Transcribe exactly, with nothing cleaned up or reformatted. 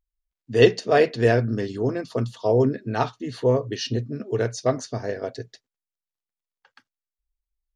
Weltweit werden Millionen von Frauen nach wie vor beschnitten oder zwangsverheiratet.